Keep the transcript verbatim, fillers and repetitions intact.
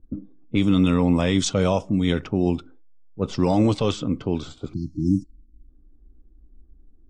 even in their own lives, how often we are told what's wrong with us and told us to